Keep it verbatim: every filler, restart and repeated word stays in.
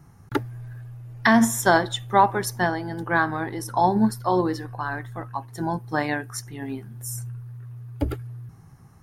As such, proper spelling and grammar is almost always required for optimal player experience.